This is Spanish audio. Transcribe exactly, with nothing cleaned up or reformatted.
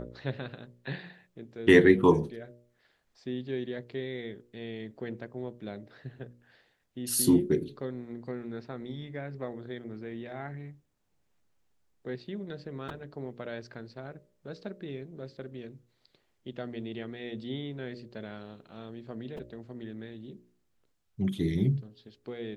Entonces Qué yo no rico, tendría, sí, yo diría que eh, cuenta como plan. Y sí, súper. con, con unas amigas vamos a irnos de viaje. Pues sí, una semana como para descansar. Va a estar bien, va a estar bien. Y también iré a Medellín a visitar a, a mi familia. Yo tengo familia en Medellín. Ok. Entonces, pues